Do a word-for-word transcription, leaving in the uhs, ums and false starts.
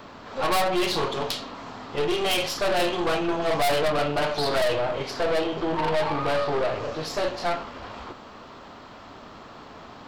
अब आप ये सोचो, यदि मैं x का वैल्यू वन लूंगा, y का वन बाय फोर आएगा, x का वैल्यू टू लूंगा, टू बाय फोर आएगा। तो इससे अच्छा